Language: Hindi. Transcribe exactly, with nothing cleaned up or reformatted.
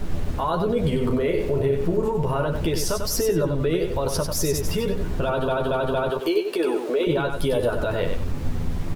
आधुनिक युग में उन्हें पूर्व भारत के सबसे लंबे और सबसे स्थिर राज राज राज राज एक के रूप में याद किया जाता है।